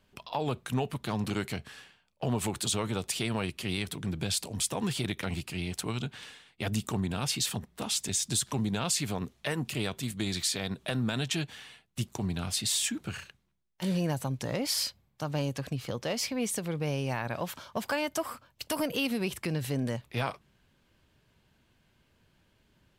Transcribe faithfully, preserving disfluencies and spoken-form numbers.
alle knoppen kan drukken om ervoor te zorgen dat hetgeen wat je creëert ook in de beste omstandigheden kan gecreëerd worden. Ja, die combinatie is fantastisch. Dus de combinatie van en creatief bezig zijn en managen, die combinatie is super. En hoe ging dat dan thuis? Dan ben je toch niet veel thuis geweest de voorbije jaren? Of, of kan je toch, toch een evenwicht kunnen vinden? Ja.